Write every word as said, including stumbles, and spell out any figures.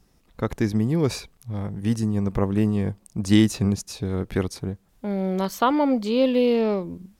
Как-то изменилось видение, направление, деятельность Перцели? На самом деле